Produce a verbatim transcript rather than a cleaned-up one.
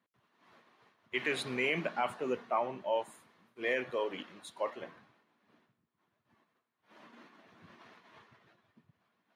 It is named after the town of Blairgowrie in Scotland.